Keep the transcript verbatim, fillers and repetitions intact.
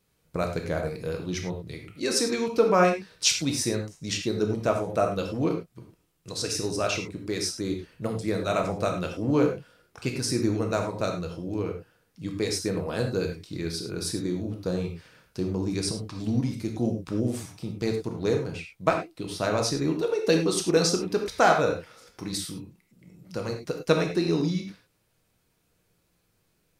para atacarem a Luís Montenegro. E a C D U também, displicente, diz que anda muito à vontade na rua. Não sei se eles acham que o P S D não devia andar à vontade na rua. Porque é que a C D U anda à vontade na rua e o P S D não anda? Que a C D U tem, tem uma ligação telúrica com o povo que impede problemas? Bem, que eu saiba, a C D U também tem uma segurança muito apertada. Por isso, também, também tem ali